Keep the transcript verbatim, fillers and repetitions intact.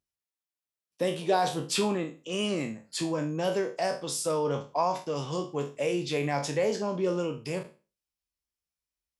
Thank you guys for tuning in to another episode of Off the Hook with A J. Now, today's going to be a little different.